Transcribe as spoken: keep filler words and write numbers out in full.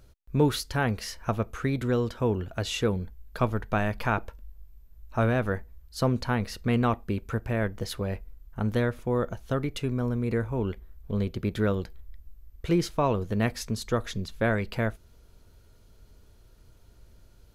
Most tanks have a pre-drilled hole as shown, covered by a cap. However, some tanks may not be prepared this way, and therefore a thirty-two millimeter hole will need to be drilled. Please follow the next instructions very carefully.